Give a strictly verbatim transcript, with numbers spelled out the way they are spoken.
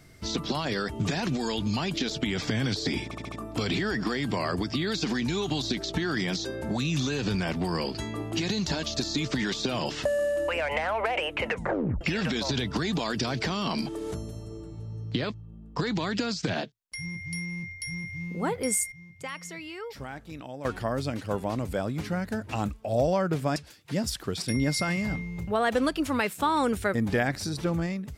supplier, that world might just be a fantasy. But here at Graybar, with years of renewables experience, we live in that world. Get in touch to see for yourself. We are now ready to deploy. Here, visit at graybar dot com. Yep, Graybar does that. What is Dax, are you? Tracking all our cars on Carvana Value Tracker on all our devices? Yes, Kristen, yes, I am. Well, I've been looking for my phone for... In Dax's domain,